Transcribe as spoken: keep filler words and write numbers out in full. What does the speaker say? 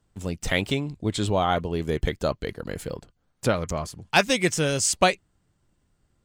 of like tanking, which is why I believe they picked up Baker Mayfield. Entirely possible. I think it's a spite